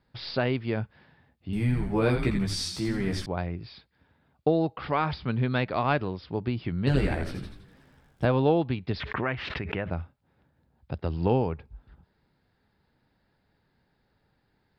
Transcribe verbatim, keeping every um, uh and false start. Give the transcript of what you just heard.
Saviour, you work in mysterious ways. All craftsmen who make idols will be humiliated. They will all be disgraced together. But the Lord